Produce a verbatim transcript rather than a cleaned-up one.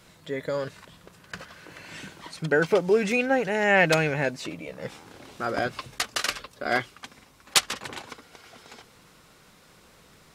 Jake Owen. Some Barefoot Blue Jean night? Nah, I don't even have the C D in there. My bad. Sorry.